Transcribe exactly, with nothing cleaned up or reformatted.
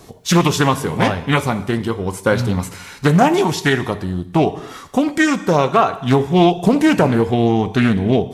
仕事してますよね。はい、皆さんに天気予報をお伝えしています。うん、じゃあ何をしているかというと、コンピューターが予報、コンピューターの予報というのを